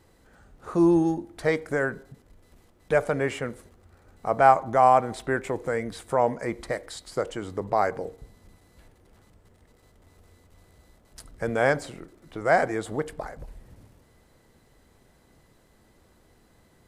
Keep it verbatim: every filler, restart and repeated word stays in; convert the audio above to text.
who take their definition about God and spiritual things from a text such as the Bible. And the answer to that is, which Bible?